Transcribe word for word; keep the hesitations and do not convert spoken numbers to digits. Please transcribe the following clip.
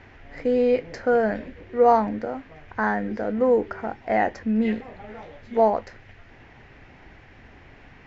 He turned round and looked at me. "What?"